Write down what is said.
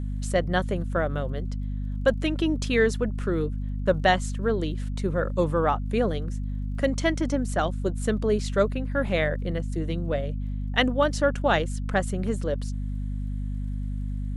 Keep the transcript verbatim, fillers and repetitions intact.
said nothing for a moment, but thinking tears would prove the best relief to her overwrought feelings, contented himself with simply stroking her hair in a soothing way, and once or twice pressing his lips